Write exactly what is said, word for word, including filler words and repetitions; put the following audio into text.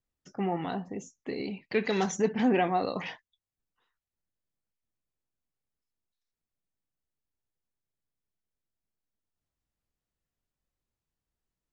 Es como más, este, creo que más de programador.